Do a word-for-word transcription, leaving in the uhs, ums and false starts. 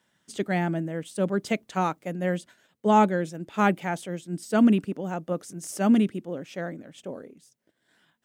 Instagram and there's sober TikTok and there's bloggers and podcasters and so many people have books and so many people are sharing their stories.